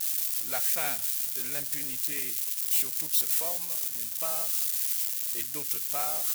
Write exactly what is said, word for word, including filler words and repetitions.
la fin de l'impunité sur toutes ses formes, d'une part, et d'autre part,